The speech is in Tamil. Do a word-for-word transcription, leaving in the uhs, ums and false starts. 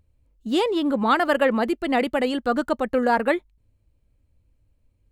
ஏன் இங்கு மாணவர்கள் மதிப்பெண் அடிப்படையில் பகுக்கப்பட்டுள்ளார்கள்?